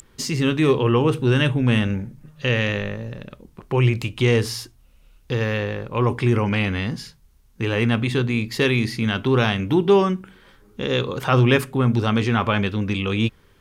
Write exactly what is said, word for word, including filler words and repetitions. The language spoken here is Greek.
είναι ότι ο, ο λόγος που δεν έχουμε ε, πολιτικές ε, ολοκληρωμένες, δηλαδή να πεις ότι ξέρεις η Natura εν τούτον, ε, θα δουλεύουμε που θα μέχρι να πάει με τον τη λογική.